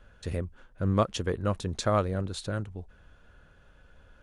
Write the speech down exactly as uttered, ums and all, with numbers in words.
to him, and much of it not entirely understandable.